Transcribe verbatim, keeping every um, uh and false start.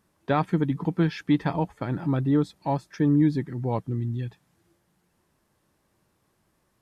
Dafür war die Gruppe später auch für einen Amadeus Austrian Music Award nominiert.